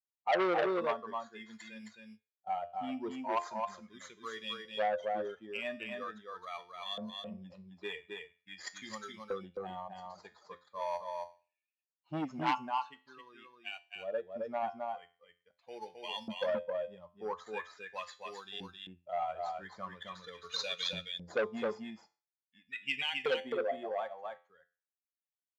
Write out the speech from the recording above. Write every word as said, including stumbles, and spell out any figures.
I really like Vermont Stevenson. Uh, he was he awesome, awesome elusive rating last year and in yard route, and he's big, big. He's two hundred thirty pounds, six foot tall. He's not not particularly athletic. He's not not like a total bum, but but you know, four four six plus forty. Uh, his three comes just over seven. So he's he's he's not going to be like electric.